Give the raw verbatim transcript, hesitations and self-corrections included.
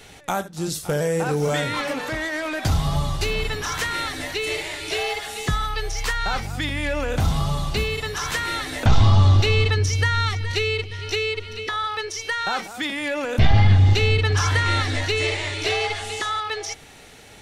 I just fade away. I can feel it. Deep inside, deep, deep inside. I feel it. Deep inside, deep inside, deep, deep inside. I feel it.